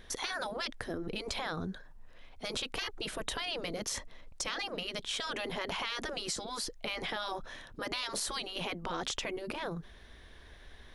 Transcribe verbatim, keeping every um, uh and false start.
Anna Whitcomb in town, and she kept me for twenty minutes, telling me the children had had the measles and how Madame Sweeney had botched her new gown.